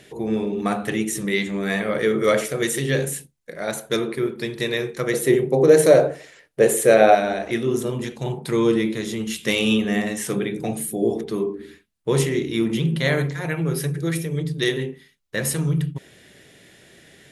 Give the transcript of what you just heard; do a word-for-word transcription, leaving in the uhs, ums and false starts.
com Matrix mesmo, né? Eu, eu acho que talvez seja, as- pelo que eu tô entendendo, talvez seja um pouco dessa, dessa ilusão de controle que a gente tem, né? Sobre conforto. Poxa, e o Jim Carrey, caramba, eu sempre gostei muito dele. Deve ser muito